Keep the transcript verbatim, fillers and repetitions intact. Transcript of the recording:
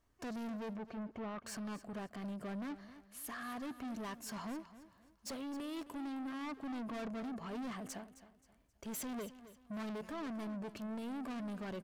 त railway booking क्लर्कसँग कुराकानी गर्न साह्रै पिर लाग्छ हौ। जहिले कुनै न कुनै गडबडी भइहाल्छ। त्यसैले मैले त अनलाइन बुकिङ नै गर्ने गरेको।